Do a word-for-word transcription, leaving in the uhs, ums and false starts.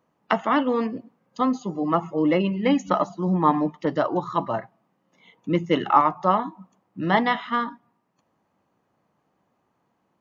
أفعال تنصب مفعولين ليس أصلهما مبتدأ وخبر، مثل أعطى، منح،